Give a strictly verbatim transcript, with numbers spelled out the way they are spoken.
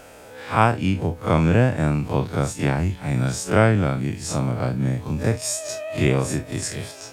Hei og kamera, en podcast jeg, Einar Stray, lager i samarbeid med Kontekst, Kreativt Tidsskrift.